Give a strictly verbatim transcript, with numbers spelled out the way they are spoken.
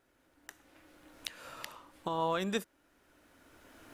Uh, in this